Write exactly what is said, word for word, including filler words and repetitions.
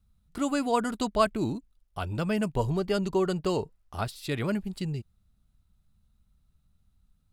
Microwave ఆర్డర్తో పాటు అందమైన బహుమతి అందుకోవడంతో ఆశ్చర్యమనిపించింది.